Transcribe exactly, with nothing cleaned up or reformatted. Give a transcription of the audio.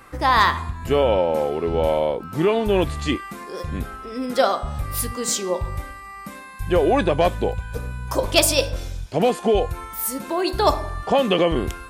か。じゃあ俺はグラウンドの土。うん、じゃあつくしを。じゃあ折れたバット。こけし。タバスコ。スポイト。噛んだガム。